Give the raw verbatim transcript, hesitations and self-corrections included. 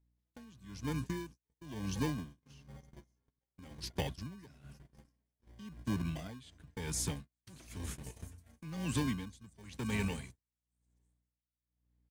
de os manter longe da luz. Não os podes molhar. E por mais que peçam, por favor, não os alimentes depois da meia-noite.